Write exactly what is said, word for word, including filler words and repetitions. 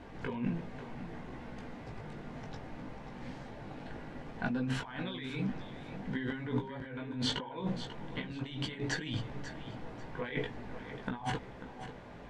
tone. And then finally, we're going to go ahead and install M D K three, right? And after